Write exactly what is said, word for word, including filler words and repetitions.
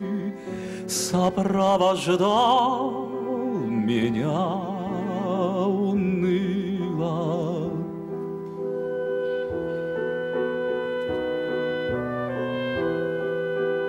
сопровождал меня уныло.